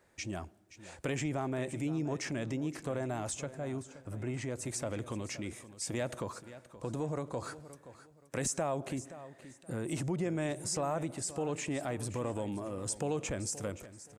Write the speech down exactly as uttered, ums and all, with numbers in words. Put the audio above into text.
Prežívame výnimočné dni, ktoré nás čakajú v blížiacich sa veľkonočných sviatkoch. Po dvoch rokoch prestávky ich budeme sláviť spoločne aj v zborovom spoločenstve.